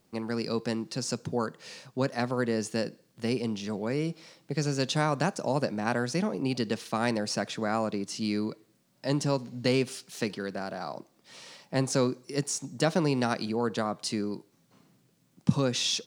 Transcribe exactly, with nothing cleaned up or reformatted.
and really open to support whatever it is that they enjoy, because as a child, that's all that matters. They don't need to define their sexuality to you until they've figured that out. And so it's definitely not your job to push